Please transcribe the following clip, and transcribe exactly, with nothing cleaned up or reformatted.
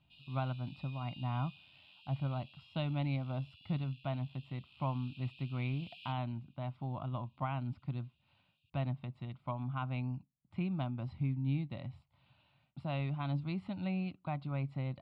relevant to right now. I feel like so many of us could have benefited from this degree, and therefore a lot of brands could have benefited from having team members who knew this. So Hannah's recently graduated